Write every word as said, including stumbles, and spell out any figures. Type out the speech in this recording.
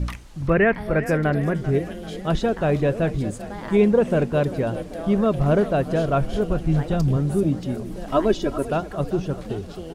बऱ्याच प्रकरणांमध्ये अशा कायद्यासाठी केंद्र सरकारच्या किंवा भारताच्या राष्ट्रपतींच्या मंजुरीची आवश्यकता असू शकते।